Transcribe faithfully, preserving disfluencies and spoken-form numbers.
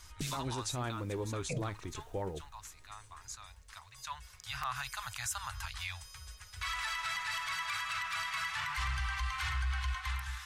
That was a time when they were most likely to quarrel. 以下係今日嘅新聞提要。